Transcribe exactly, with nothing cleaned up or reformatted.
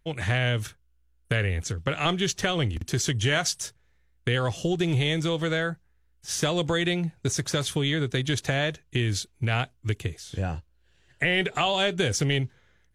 don't have that answer. But I'm just telling you, to suggest they are holding hands over there, celebrating the successful year that they just had, is not the case. Yeah. And I'll add this. I mean,